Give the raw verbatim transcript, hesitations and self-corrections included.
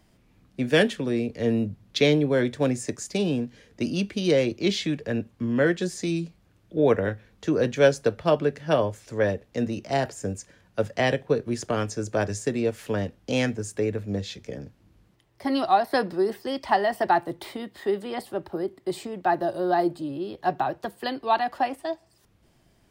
Eventually, in January twenty sixteen, the E P A issued an emergency order to address the public health threat in the absence of adequate responses by the city of Flint and the state of Michigan. Can you also briefly tell us about the two previous reports issued by the O I G about the Flint water crisis?